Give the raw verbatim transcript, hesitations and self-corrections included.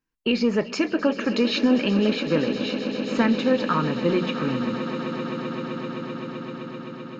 It is a typical traditional English village, centred on a village green.